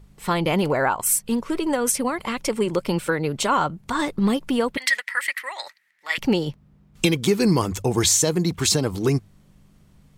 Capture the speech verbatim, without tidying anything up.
find anywhere else, including those who aren't actively looking for a new job, but might be open to the perfect role, like me. In a given month, over seventy percent of LinkedIn